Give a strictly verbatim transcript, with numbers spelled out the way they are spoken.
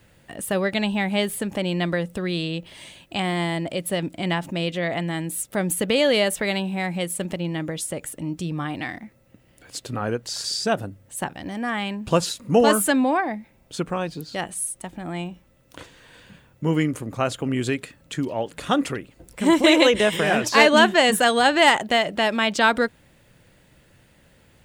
So we're going to hear his Symphony Number Three, and it's a, an F major. And then from Sibelius, we're going to hear his Symphony Number Six in D minor. That's tonight at seven. Seven and nine. Plus more. Plus some more. Surprises. Yes, definitely. Moving from classical music to alt country. Completely different. Yes. I love this. I love it that, that my job requires